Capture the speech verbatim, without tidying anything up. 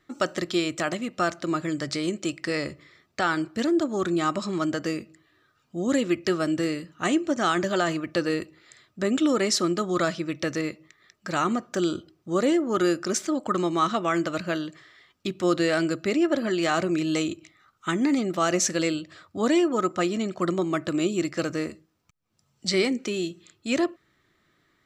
பத்திரிகையை தடவி பார்த்து மகிழ்ந்த ஜெயந்திக்கு தான் பிறந்த ஊர் ஞாபகம் வந்தது. ஊரை விட்டு வந்து ஐம்பது ஆண்டுகளாகிவிட்டது. பெங்களூரே சொந்த ஊராகிவிட்டது. கிராமத்தில் ஒரே ஒரு கிறிஸ்தவ குடும்பமாக வாழ்ந்தவர்கள். இப்போது அங்கு பெரியவர்கள் யாரும் இல்லை. அண்ணனின் வாரிசுகளில் ஒரே ஒரு பையனின் குடும்பம் மட்டுமே இருக்கிறது. ஜெயந்தி இற